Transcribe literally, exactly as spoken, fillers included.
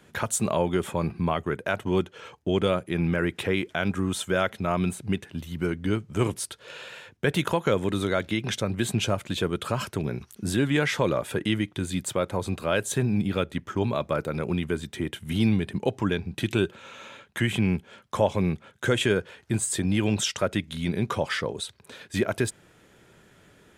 Katzenauge von Margaret Atwood oder in Mary Kay Andrews Werk namens Mit Liebe gewürzt. Betty Crocker wurde sogar Gegenstand wissenschaftlicher Betrachtungen. Sylvia Scholler verewigte sie zweitausenddreizehn in ihrer Diplomarbeit an der Universität Wien mit dem opulenten Titel Küchen, Kochen, Köche, Inszenierungsstrategien in Kochshows. Sie attestiert